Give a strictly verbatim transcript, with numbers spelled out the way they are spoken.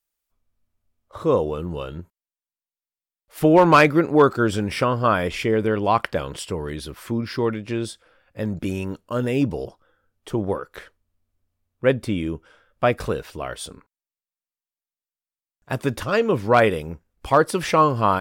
贺文文. Four migrant workers in Shanghai share their lockdown stories of food shortages and being unable to work. Read to you by Cliff Larson. At the time of writing, parts of Shanghai